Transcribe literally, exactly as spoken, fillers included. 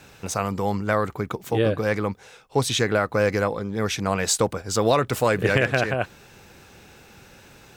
na san an dom leir chuig fo goegelum hosi sé leir goegel an nuir sin an é stoppe is a water to five yeah.